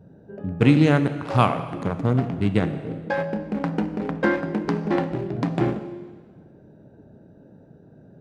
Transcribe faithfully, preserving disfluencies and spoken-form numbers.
Brilliant Heart, corazón brillante.